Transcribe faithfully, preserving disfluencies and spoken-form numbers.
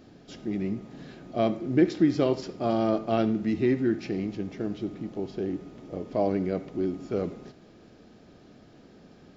screening. Um, mixed results uh, on behavior change in terms of people, say, uh, following up with uh,